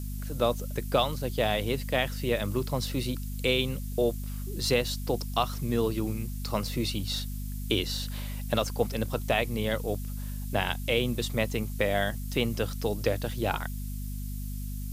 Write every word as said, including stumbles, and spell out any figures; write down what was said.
dat de kans dat jij H I V krijgt via een bloedtransfusie één op zes tot acht miljoen transfusies is. En dat komt in de praktijk neer op nou, één besmetting per twintig tot dertig jaar.